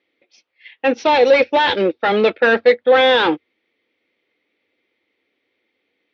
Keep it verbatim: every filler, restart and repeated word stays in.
and slightly flattened from the perfect round.